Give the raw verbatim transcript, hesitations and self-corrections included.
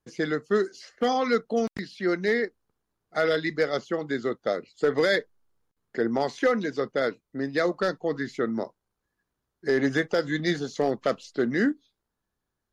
c'est le feu sans le conditionner à la libération des otages. C'est vrai qu'elle mentionne les otages, mais il n'y a aucun conditionnement. Et les États-Unis se sont abstenus.